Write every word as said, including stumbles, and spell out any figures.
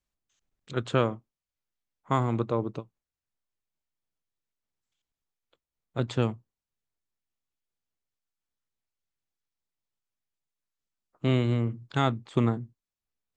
अच्छा। हाँ हाँ, बताओ बताओ। अच्छा। हम्म हम्म, हाँ सुना है।